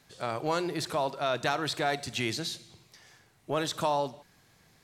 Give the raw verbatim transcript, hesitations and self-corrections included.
Uh, one is called uh, Doubter's Guide to Jesus. One is called